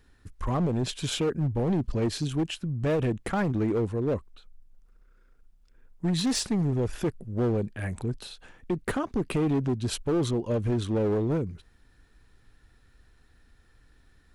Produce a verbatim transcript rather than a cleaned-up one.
gave prominence to certain bony places which the bed had kindly overlooked. Resisting the thick woolen anklets, it complicated the disposal of his lower limbs.